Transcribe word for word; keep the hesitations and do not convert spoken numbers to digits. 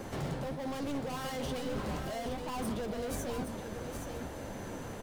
Então, como a linguagem é, na fase de adolescência,